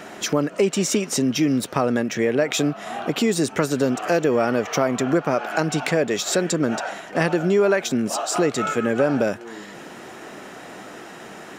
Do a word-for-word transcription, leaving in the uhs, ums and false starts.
which won eighty seats in June's parliamentary election, accuses President Erdogan of trying to whip up anti-Kurdish sentiment ahead of new elections slated for November.